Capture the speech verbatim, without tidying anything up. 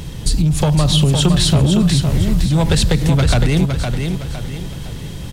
informações sobre saúde de uma perspectiva acadêmica,